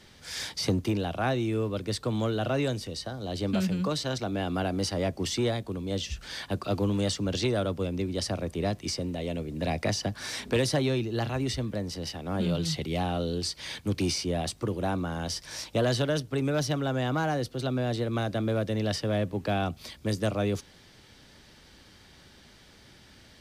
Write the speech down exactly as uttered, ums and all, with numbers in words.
sentint la ràdio, perquè és com molt la ràdio encesa. La gent va uh-huh. fent coses, la meva mare més allà cosia, economia, economia submergida, ara podem dir ja s'ha retirat i Senda ja no vindrà a casa, però és allò, i la ràdio sempre encesa, no? Allò, uh-huh. els serials, notícies, programes, i aleshores primer va ser amb la meva mare, després la meva germana també va tenir la seva època més de ràdio